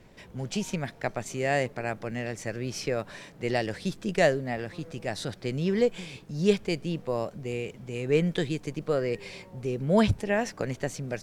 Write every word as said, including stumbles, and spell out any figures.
muchísimas capacidades para poner al servicio de la logística, de una logística sostenible, y este tipo de, de eventos y este tipo de, de muestras con estas inversiones